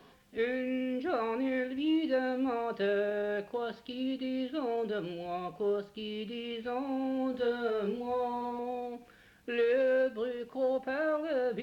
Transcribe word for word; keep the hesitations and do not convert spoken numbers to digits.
Une journée lui demande qu'est-ce qu'ils disent de moi, qu'est-ce qu'ils disent de moi. Le bruit qu'on parle